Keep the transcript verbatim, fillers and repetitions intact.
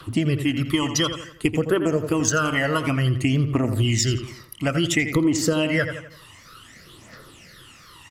centimetri di pioggia che potrebbero causare allagamenti improvvisi. La vice commissaria